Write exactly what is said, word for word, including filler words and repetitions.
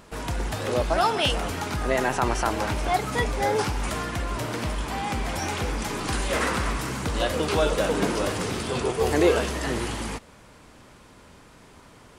Apa? Roaming. Rena sama-sama. Ya tunggu aja, tunggu aja. Tunggu nanti.